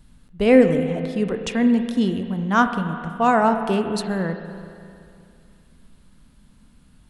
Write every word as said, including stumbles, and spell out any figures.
Barely had Hubert turned the key when knocking at the far-off gate was heard.